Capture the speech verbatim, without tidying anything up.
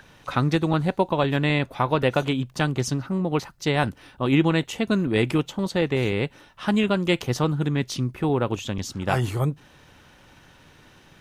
강제동원 해법과 관련해 과거 내각의 입장 계승 항목을 삭제한 일본의 최근 외교 청사에 대해 한일 관계 개선 흐름의 징표라고 주장했습니다. 아, 이건